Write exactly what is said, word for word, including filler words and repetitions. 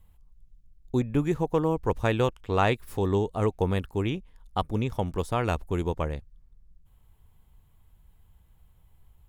উদ্যোগীসকলৰ প্ৰফাইলত like, follow আৰু comment কৰি আপুনি সম্প্ৰচাৰ লাভ কৰিব পাৰে।